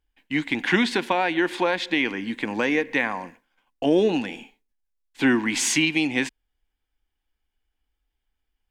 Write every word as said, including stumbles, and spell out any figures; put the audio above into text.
You can crucify your flesh daily. You can lay it down only through receiving his